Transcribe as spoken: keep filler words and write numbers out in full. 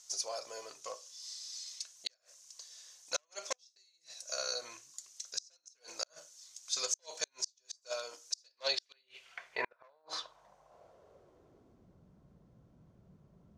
that's why at the moment, but yeah. Now I'm going to push the, um, the sensor in there, so the four pins just uh, sit nicely in the holes.